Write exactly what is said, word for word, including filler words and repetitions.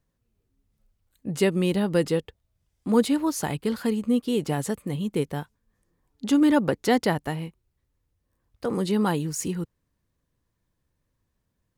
جب میرا بجٹ مجھے وہ سائیکل خریدنے کی اجازت نہیں دیتا جو میرا بچہ چاہتا ہے تو مجھے مایوسی ہوتی ہے۔